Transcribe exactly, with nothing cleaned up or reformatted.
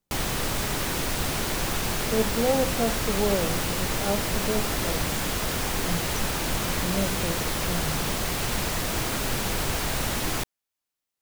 They blow across the world without the birthplace and no place to come.